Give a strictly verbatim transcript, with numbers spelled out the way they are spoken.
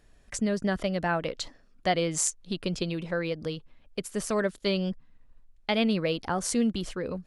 X knows nothing about it. That is, he continued hurriedly, it's the sort of thing... At any rate, I'll soon be through.